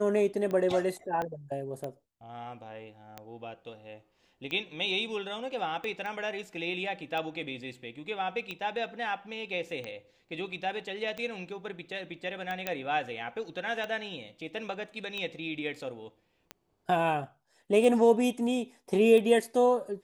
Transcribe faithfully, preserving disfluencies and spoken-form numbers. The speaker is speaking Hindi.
उन्होंने इतने बड़े बड़े स्टार बनाए वो सब। हाँ भाई, हाँ वो बात तो है। लेकिन मैं यही बोल रहा हूँ ना कि वहाँ पे इतना बड़ा रिस्क ले लिया किताबों के बेसिस पे, क्योंकि वहाँ पे किताबें अपने आप में एक ऐसे है कि जो किताबें चल जाती है ना उनके ऊपर पिक्चर पिक्चरें बनाने का रिवाज है। यहाँ पे उतना ज़्यादा नहीं है। चेतन भगत की बनी है थ्री इडियट्स और वो। हाँ, लेकिन वो भी इतनी, थ्री इडियट्स तो